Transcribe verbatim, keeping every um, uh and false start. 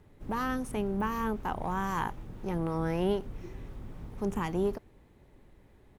บ้างเซ็งบ้างแต่ว่าอย่างน้อยคุณสาลี่